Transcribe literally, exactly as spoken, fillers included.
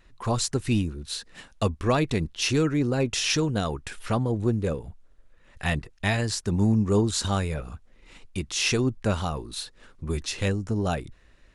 Across the fields, a bright and cheery light shone out from a window, and as the moon rose higher, it showed the house which held the light.